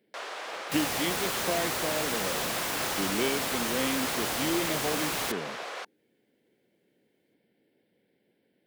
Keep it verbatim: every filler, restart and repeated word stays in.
Through Jesus Christ our Lord, who lives and reigns with you in the Holy Spirit,